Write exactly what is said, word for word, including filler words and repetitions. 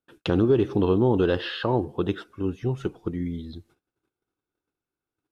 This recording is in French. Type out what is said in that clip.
qu'un nouvel effondrement de la chambre d'explosion se produise.